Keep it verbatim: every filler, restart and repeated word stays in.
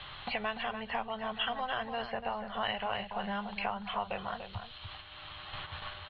که من هم می‌توانم همان اندازه به آنها ارائه کنم که آنها به من.